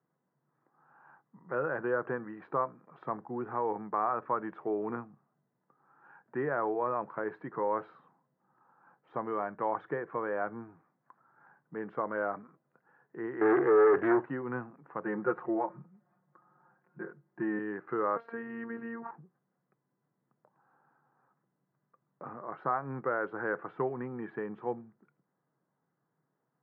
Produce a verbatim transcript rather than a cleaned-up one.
Hvad er det af den visdom, som Gud har åbenbaret for de troende? Det er ordet om Kristi kors, som jo er en dårskab for verden, men som er øh, øh, livgivende for dem, der tror. Det fører os til evigt liv. Og sangen bør altså have forsoningen i centrum.